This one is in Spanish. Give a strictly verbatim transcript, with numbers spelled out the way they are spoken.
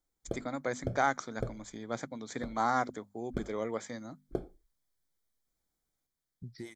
¿no? Parecen cápsulas, como si vas a conducir en Marte o Júpiter o algo así, ¿no? Sí,